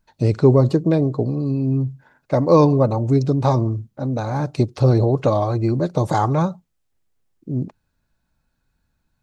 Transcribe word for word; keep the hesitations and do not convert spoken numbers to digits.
Thì cơ quan chức năng cũng cảm ơn và động viên tinh thần anh đã kịp thời hỗ trợ giữ bắt tội phạm đó. Ừ.